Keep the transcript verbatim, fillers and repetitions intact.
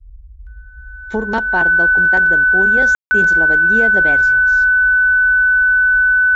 Formà part del comtat d'Empúries dins la batllia de Verges.